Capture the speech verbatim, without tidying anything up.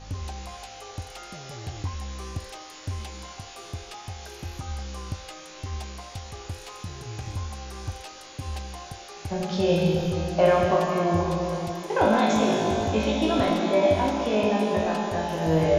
Ok, era un po' più... però non è sì, effettivamente anche la mia ragazza, che